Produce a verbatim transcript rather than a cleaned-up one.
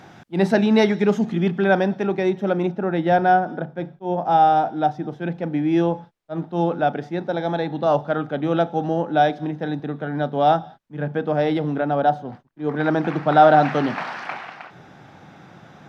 Y en esa línea yo quiero suscribir plenamente lo que ha dicho la ministra Orellana respecto a las situaciones que han vivido tanto la presidenta de la Cámara de Diputados, Carol Cariola, como la ex ministra del Interior, Carolina Toá. Mis respetos a ellas, un gran abrazo. Suscribo plenamente tus palabras, Antonio.